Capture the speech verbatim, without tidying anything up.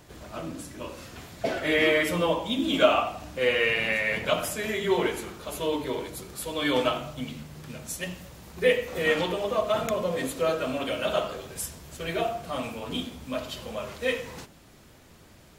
あるんですけど、えー、その意味が、えー、学生行列、仮装行列、そのような意味なんですね。で、えー、もともとは看護のために作られたものではなかったようです。それが看護に、まあ、引き込まれて